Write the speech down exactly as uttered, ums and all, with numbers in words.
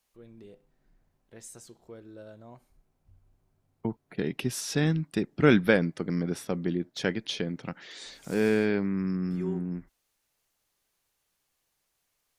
Quindi resta su quel, no? Ok, che sente... Però è il vento che mi destabilizza, cioè che c'entra? Più Ehm...